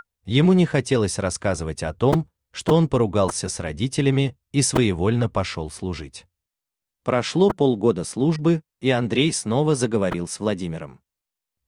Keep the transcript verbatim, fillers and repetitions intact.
Ему не хотелось рассказывать о том, что он поругался с родителями и своевольно пошел служить. Прошло полгода службы, и Андрей снова заговорил с Владимиром.